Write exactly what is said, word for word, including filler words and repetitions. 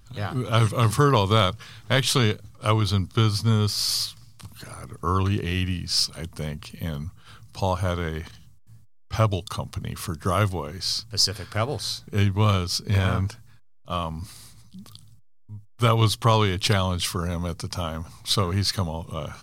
Yeah, I've I've heard all that. Actually, I was in business, God, early eighties, I think, and Paul had a pebble company for driveways. Pacific Pebbles. It was, yeah. and um, that was probably a challenge for him at the time. So he's come a,